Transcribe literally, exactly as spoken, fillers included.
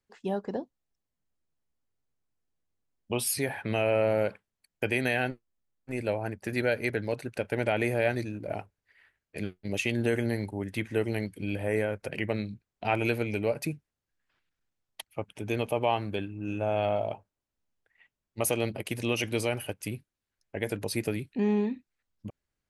فيها وكده؟ بصي احنا ابتدينا يعني، لو هنبتدي بقى ايه بالمواد اللي بتعتمد عليها يعني الماشين ليرنينج والديب ليرنينج اللي هي تقريبا اعلى ليفل دلوقتي. فابتدينا طبعا بال مثلا اكيد اللوجيك ديزاين خدتيه، الحاجات البسيطه دي. امم